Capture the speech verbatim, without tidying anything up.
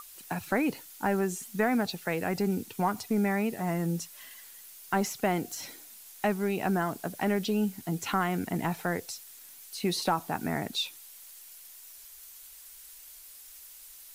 afraid. I was very much afraid. I didn't want to be married, and I spent every amount of energy and time and effort to stop that marriage.